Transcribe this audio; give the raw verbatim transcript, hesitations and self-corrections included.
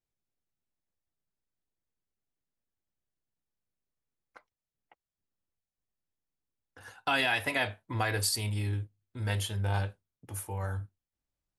Oh yeah, I think I might have seen you mention that before.